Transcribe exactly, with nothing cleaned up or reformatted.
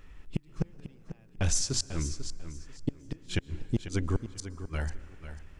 He declared that he had a system. In addition, he was a great scholar.